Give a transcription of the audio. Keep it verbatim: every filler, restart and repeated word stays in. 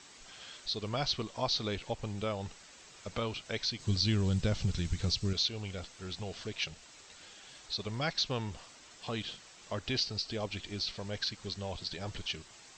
So the mass will oscillate up and down about x equals zero indefinitely, because we're assuming that there is no friction. So the maximum height or distance the object is from x equals naught is the amplitude.